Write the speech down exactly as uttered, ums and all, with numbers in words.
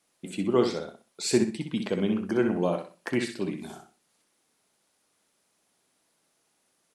Semifibrosa, sent típicament granular, cristal·lina.